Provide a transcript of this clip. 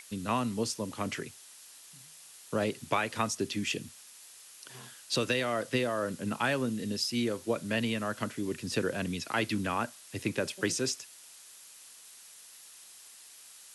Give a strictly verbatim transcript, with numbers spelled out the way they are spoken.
a non-Muslim country, right, by constitution. So they are they are an island in a sea of what many in our country would consider enemies. I do not. I think that's racist.